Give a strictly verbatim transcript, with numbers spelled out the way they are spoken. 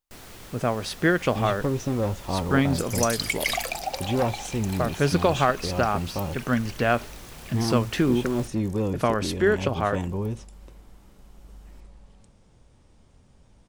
With our spiritual heart, springs of life flow. If our physical heart stops, it brings death, and so too, if our spiritual heart